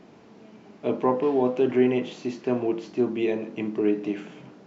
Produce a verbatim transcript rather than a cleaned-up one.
A proper water drainage system would still be an imperative